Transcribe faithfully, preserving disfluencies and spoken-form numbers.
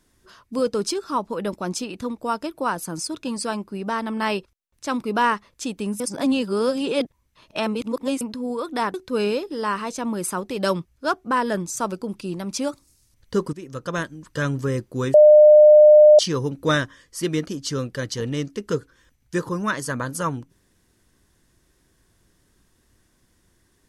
vừa tổ chức họp Hội đồng Quản trị thông qua kết quả sản xuất kinh doanh quý ba năm nay. Trong quý ba, chỉ tính riêng e giê i e, em ít mức doanh thu ước đạt mức thuế là hai trăm mười sáu tỷ đồng, gấp ba lần so với cùng kỳ năm trước. Thưa quý vị và các bạn, càng về cuối chiều hôm qua, diễn biến thị trường càng trở nên tích cực. Việc khối ngoại giảm bán dòng